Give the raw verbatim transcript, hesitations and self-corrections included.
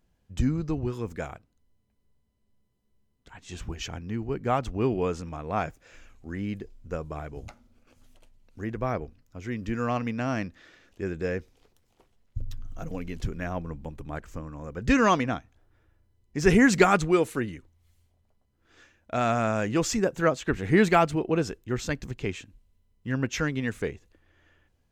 Do the will of God. I just wish I knew what God's will was in my life. Read the Bible. Read the Bible. I was reading Deuteronomy nine the other day. I don't want to get into it now. I'm going to bump the microphone and all that. But Deuteronomy nine. He said, here's God's will for you. Uh, you'll see that throughout Scripture. Here's God's will. What is it? Your sanctification. You're maturing in your faith.